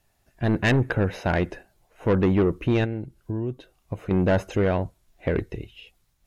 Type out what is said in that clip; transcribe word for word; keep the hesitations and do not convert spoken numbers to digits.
An anchor site for the European Route of Industrial Heritage.